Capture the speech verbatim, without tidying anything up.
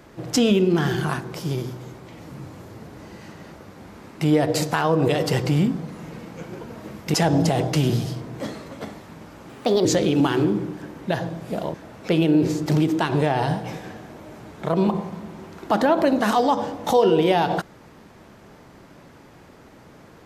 Cina lagi. Dia setahun nggak jadi, jam jadi. Pengen seiman, dah ya pengen demi tangga, remek. Padahal perintah Allah, qul ya